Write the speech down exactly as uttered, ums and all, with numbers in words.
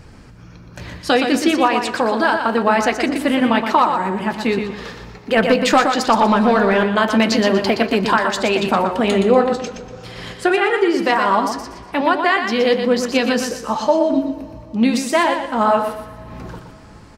So you can see why it's curled up. Otherwise, I couldn't fit it in my car. I would have to get a big truck just to haul my horn around, not to mention that it would take up the entire stage if I were playing in the orchestra. So we added these valves, and what that did was give us a whole new set of